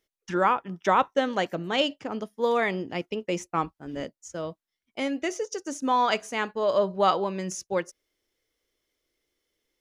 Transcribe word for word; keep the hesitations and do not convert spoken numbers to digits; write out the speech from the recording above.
drop drop them like a mic on the floor, and I think they stomped on it. So, and this is just a small example of what women's sports